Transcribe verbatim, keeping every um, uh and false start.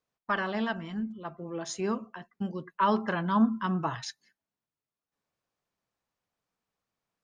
Paral·lelament, la població ha tingut altre nom en basc.